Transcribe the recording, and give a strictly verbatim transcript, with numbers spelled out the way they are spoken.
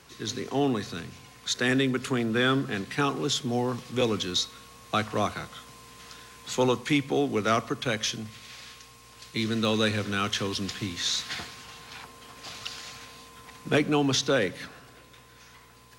is the only thing standing between them and countless more villages like Rakak, full of people without protection, even though they have now chosen peace. Make no mistake,